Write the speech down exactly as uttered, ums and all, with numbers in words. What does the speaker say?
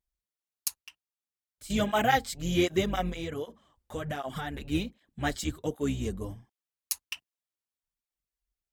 Tiyo marach gi yedhe mamero koda ohandgi ma chik ok oyiego.